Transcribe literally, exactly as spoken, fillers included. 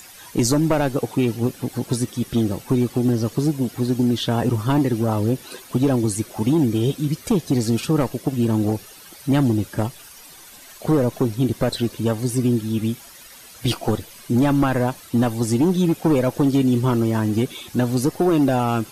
izo mbaraga ukwiye kuzikipinga ukwiye kumeza kuzigumisha iruhande rwawe kugira ngo zikurinde ibitekerezo bishobora kukubwira ngo nyamuneka kubera ko Nkindi Patrick yavuze ibi ngibi bikore nyamara navuze ibi ngibi kubera ko ngiye n'impano yanjye navuze ko wenda